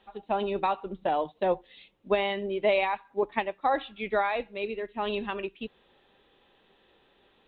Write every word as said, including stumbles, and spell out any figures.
telling you about themselves. So when they ask what kind of car should you drive, maybe they're telling you how many people